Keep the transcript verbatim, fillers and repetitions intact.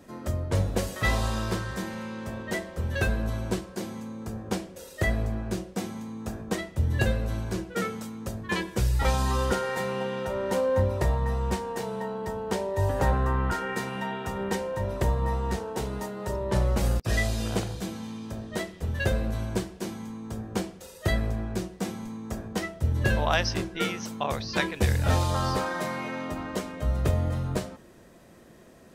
I see, these are secondary items.